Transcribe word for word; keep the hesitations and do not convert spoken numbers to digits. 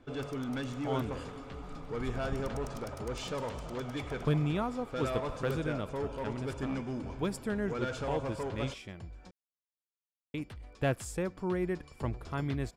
When Niyazov was the president of Turkmenistan, Westerners would call this nation that separated from communist